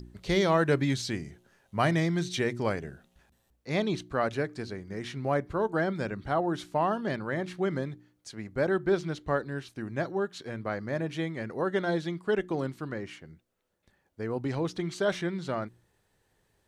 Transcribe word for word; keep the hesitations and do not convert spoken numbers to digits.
K R W C. My name is Jake Leiter. Annie's Project is a nationwide program that empowers farm and ranch women to be better business partners through networks and by managing and organizing critical information. They will be hosting sessions on